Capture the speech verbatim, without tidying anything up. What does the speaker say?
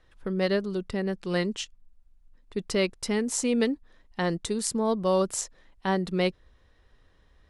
permitted Lieutenant Lynch to take ten seamen and two small boats and make